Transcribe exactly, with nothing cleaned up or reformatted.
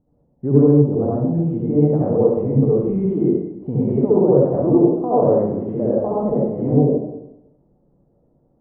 如果你喜欢第一时间掌握全球趋势，请别错过小鹿浩尔主持的 Podcast 节目。